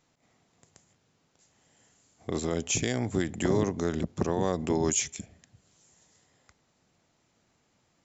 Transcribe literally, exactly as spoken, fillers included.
зачем вы дергали проводочки